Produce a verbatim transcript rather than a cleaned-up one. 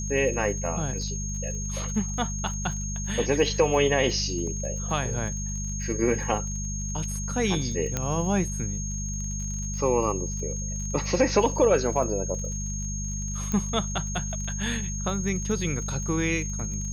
でライター夫人やるみたいな、はい、全然人もいないしみたいな、はいはい、不遇な扱いやばいっすね。そうなんですよね。それその頃は自分ファンじゃなかったんです。完全に巨人が格上感